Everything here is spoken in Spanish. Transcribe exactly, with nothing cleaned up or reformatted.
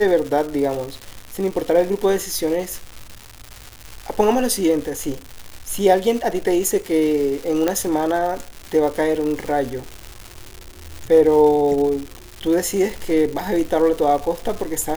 de verdad, digamos, sin importar el grupo de decisiones, pongamos lo siguiente así: si alguien a ti te dice que en una semana te va a caer un rayo, pero tú decides que vas a evitarlo a toda costa porque sabes